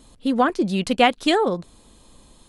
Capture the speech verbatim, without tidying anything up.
He wanted you to get killed.